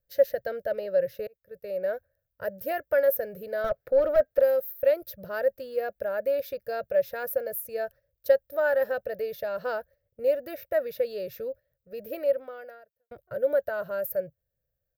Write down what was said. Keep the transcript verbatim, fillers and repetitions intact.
षट्शतं तमे वर्षे कृतेन अध्यर्पणसन्धिना पूर्वत्र फ्रेञ्च् भारतीयप्रादेशिकप्रशासनस्य चत्वारः प्रदेशाः निर्दिष्टविषयेषु विधिनिर्माणार्थम् अनुमताः सन्ति।